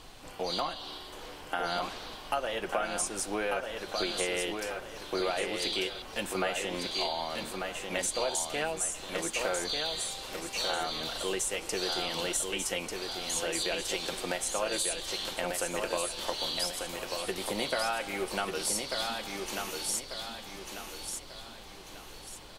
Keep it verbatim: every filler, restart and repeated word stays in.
or night. Um, other added bonuses were we had we were able to get information on mastitis cows. It would show um, less activity and less eating, so you'd be able to check them for mastitis and also metabolic problems. But you can never argue with numbers.